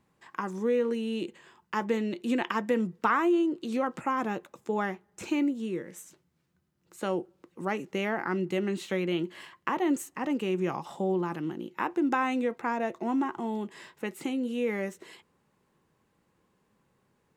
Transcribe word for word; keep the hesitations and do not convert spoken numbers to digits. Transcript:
I really, I've been, you know, I've been buying your product for ten years. So right there, I'm demonstrating I didn't, I didn't give you a whole lot of money. I've been buying your product on my own for ten years.